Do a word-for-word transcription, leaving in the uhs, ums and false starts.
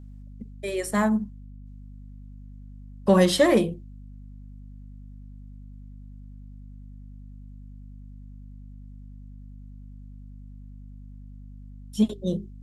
Meio, sabe? Com recheio. Sim.